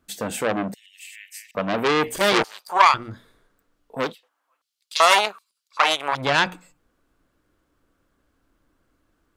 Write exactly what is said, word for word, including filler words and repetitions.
Isten, soha nem a nevét. Kei Kwan. Hogy? Kei, ha így mondják.